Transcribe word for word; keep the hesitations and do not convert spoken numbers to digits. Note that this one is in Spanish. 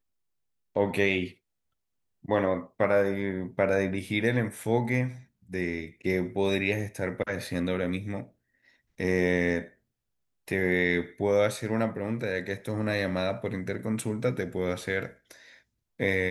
Ok, bueno, para, di- para dirigir el enfoque de qué podrías estar padeciendo ahora mismo, eh, te puedo hacer una pregunta, ya que esto es una llamada por interconsulta, te puedo hacer